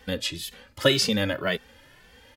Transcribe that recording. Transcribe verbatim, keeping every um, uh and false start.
that she's placing in it right.